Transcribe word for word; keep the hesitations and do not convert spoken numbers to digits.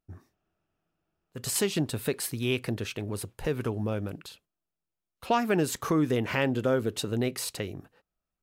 The decision to fix the air conditioning was a pivotal moment. Clive and his crew then handed over to the next team,